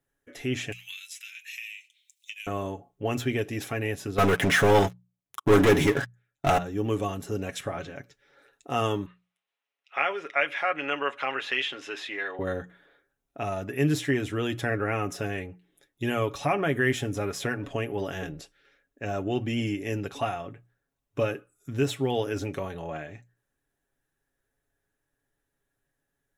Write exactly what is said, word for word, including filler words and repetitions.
expectation was that, hey, you know, once we get these finances under control, we're good here. Uh, you'll move on to the next project. Um, I was, I've had a number of conversations this year where uh, the industry has really turned around saying, you know, cloud migrations at a certain point will end. Uh, we'll be in the cloud, but this role isn't going away.